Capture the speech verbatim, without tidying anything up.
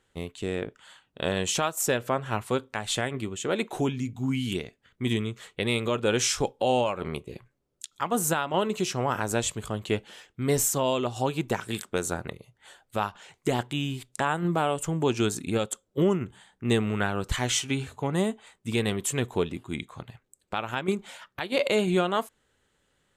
که شاید صرفا حرفای قشنگی باشه ولی کلیگوییه، میدونین؟ یعنی انگار داره شعار میده. اما زمانی که شما ازش میخوان که مثالهای دقیق بزنه و دقیقاً براتون با جزئیات اون نمونه رو تشریح کنه، دیگه نمیتونه کلیگویی کنه. برای همین اگه احیانا